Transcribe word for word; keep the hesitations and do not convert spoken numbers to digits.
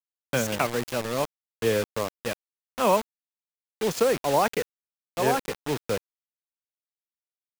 Just yeah. cover each other off. Yeah, that's right. Yeah. Oh, well, we'll see. I like it. I yeah. like it. We'll see.